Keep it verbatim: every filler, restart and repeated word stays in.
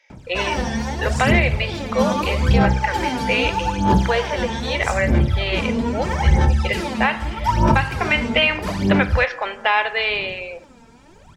Eh, lo padre de México es que básicamente eh, tú puedes elegir ahora sí que el mood en el que quieres estar. Básicamente un poquito me puedes contar de